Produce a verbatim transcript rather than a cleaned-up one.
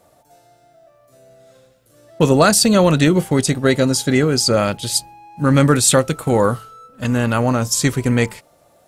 Well, the last thing I want to do before we take a break on this video is uh, just remember to start the core, and then I want to see if we can make